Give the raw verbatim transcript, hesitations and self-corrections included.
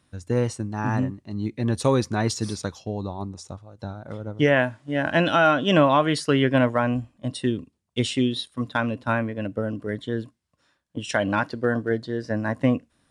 does this and that, mm-hmm. and, and you and it's always nice to just like hold on to stuff like that or whatever. Yeah, yeah, and uh, you know, obviously you're gonna run into issues from time to time. You're gonna burn bridges. You try not to burn bridges, and I think